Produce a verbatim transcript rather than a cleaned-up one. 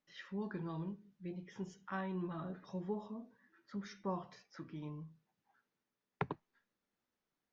sich vorgenommen, wenigstens einmal pro Woche zum Sport zu gehen.